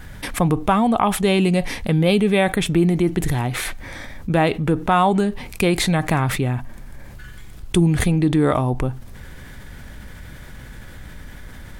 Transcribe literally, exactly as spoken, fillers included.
van bepaalde afdelingen en medewerkers binnen dit bedrijf. Bij bepaalde keek ze naar Kavia. Toen ging de deur open.